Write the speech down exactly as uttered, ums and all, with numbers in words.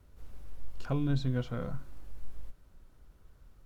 Kjalnesinga saga.